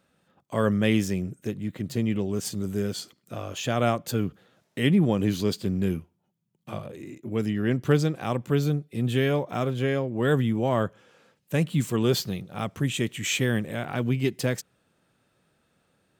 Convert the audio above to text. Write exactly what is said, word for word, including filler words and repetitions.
are amazing that you continue to listen to this. Uh, shout out to anyone who's listening new. Uh, whether you're in prison, out of prison, in jail, out of jail, wherever you are, thank you for listening. I appreciate you sharing. I, we get texts